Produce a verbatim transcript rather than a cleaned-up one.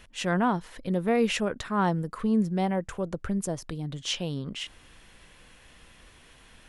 Sure enough, in a very short time, the queen's manner toward the princess began to change.